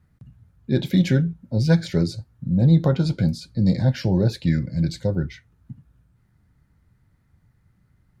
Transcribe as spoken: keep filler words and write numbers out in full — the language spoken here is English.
It featured, as extras, many participants in the actual rescue and its coverage.